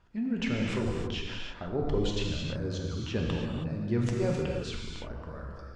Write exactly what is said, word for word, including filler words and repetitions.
In return for which, I will post him as no gentleman and give the evidence, replied Brierly.